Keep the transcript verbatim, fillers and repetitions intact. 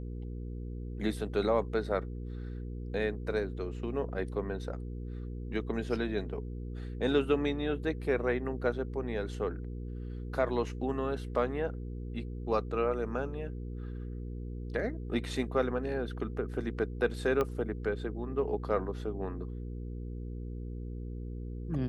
Listo, entonces la voy a empezar en tres, dos, uno. Ahí comienza. Yo comienzo leyendo. En los dominios de qué rey nunca se ponía el sol. Carlos primero de España y cuatro de Alemania. ¿Qué? Y cinco de Alemania, disculpe. Felipe tercero, Felipe segundo o Carlos segundo. Mm,